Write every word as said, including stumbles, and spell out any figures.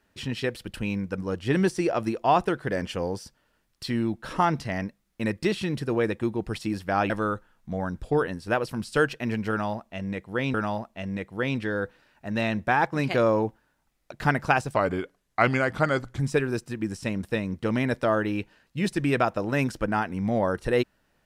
relationships between the legitimacy of the author credentials to content, in addition to the way that Google perceives value, ever more important. So that was from Search Engine Journal and Nick Ranger, Journal and Nick Ranger, and then Backlinko okay. kind of classified it. I mean, I kind of consider this to be the same thing. Domain authority used to be about the links, but not anymore. Today,